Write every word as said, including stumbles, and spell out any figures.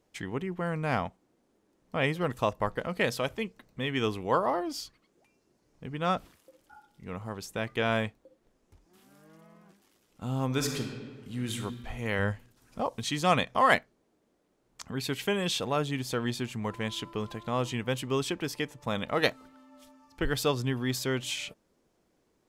Tree, what are you wearing now? Oh, he's wearing a cloth parka. Okay, so I think maybe those were ours? Maybe not. You're gonna harvest that guy. Um, this could use repair. Oh, and she's on it. Alright. Research finish allows you to start researching more advanced shipbuilding technology and eventually build a ship to escape the planet. Okay. Let's pick ourselves a new research.